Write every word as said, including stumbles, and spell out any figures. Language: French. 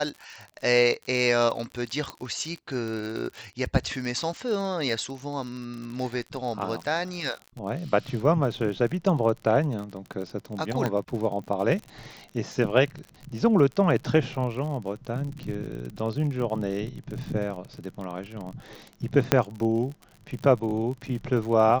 Et, et, euh, on peut dire aussi que il n'y a pas de fumée sans feu, hein. Il y a souvent un mauvais temps en Ah, Bretagne. ouais, bah tu vois, moi je- j'habite en Bretagne, hein, donc euh, ça tombe Ah, bien, on cool. va pouvoir en parler. Et c'est vrai que, disons que le temps est très changeant en Bretagne, que dans une journée, il peut faire, ça dépend de la région, hein, il peut faire beau, puis pas beau, puis pleuvoir,